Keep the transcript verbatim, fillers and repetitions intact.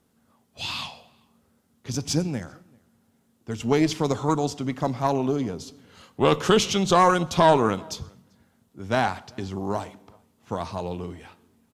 Wow. Because it's in there. There's ways for the hurdles to become hallelujahs. Well, Christians are intolerant. That is ripe for a hallelujah.